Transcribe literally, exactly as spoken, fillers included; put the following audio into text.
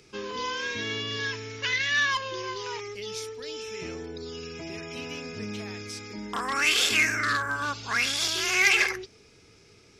In Springfield, they're eating the cats.